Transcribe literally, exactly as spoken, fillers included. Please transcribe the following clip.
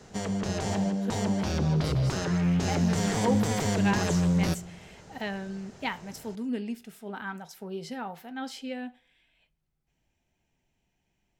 Met hoge vibratie, met, um, ja, met voldoende liefdevolle aandacht voor jezelf. En als je